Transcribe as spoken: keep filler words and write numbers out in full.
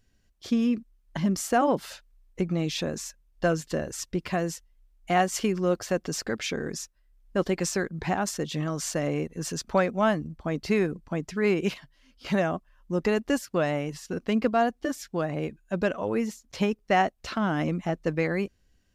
He himself, Ignatius, does this because as he looks at the scriptures, he'll take a certain passage and he'll say, this is point one, point two, point three, you know, look at it this way, so think about it this way, but always take that time at the very